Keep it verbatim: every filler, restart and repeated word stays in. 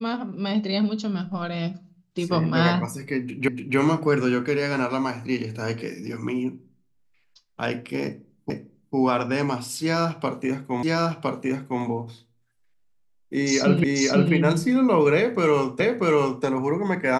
Más maestrías mucho mejores, Sí, tipo lo que más. pasa es que yo, yo, yo me acuerdo, yo quería ganar la maestría y estaba de que, Dios mío, hay que jugar demasiadas partidas con, demasiadas partidas con vos. Y al, Sí, y al final sí. sí lo logré, pero te, pero te lo juro que me quedaba